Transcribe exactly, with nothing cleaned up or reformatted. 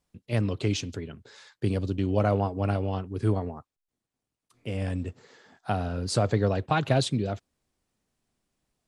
and location freedom, being able to do what I want, when I want, with who I want. And uh, so I figure like podcasts, you can do that